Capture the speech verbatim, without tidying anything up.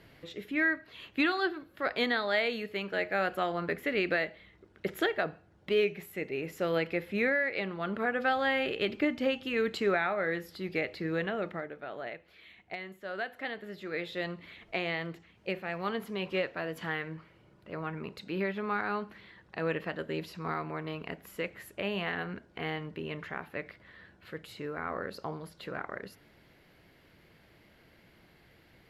If you're, if you don't live for, in L A, you think like, oh, it's all one big city, but it's like a big city. So like if you're in one part of L A, it could take you two hours to get to another part of L A. And so that's kind of the situation. And if I wanted to make it by the time they wanted me to be here tomorrow, I would have had to leave tomorrow morning at six A M and be in traffic for two hours, almost two hours.